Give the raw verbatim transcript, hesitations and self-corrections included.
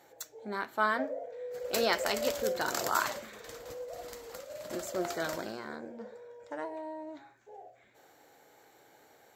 Isn't that fun? And yes, I get pooped on a lot. This one's gonna land. Ta-da!